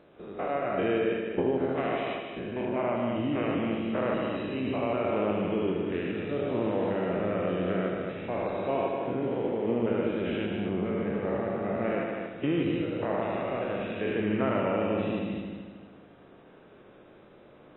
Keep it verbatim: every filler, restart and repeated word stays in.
Determinare la